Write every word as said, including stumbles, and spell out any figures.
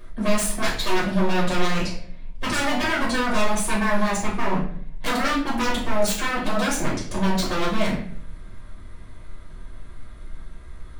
This lecture, he may delight, that I would never do again several years before, and might be brought upon strong inducement to venture there again.